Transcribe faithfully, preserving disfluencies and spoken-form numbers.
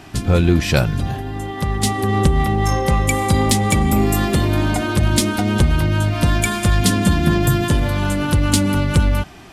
pollution.